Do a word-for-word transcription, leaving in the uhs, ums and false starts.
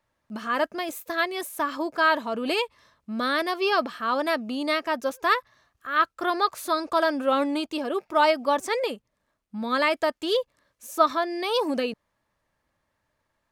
भारतमा स्थानीय साहूकारहरूले मानवीय भावना बिनाका जस्ता आक्रामक सङ्कलन रणनीतिहरू प्रयोग गर्छन् नि मलाई त ती सहन नै हुँदैन।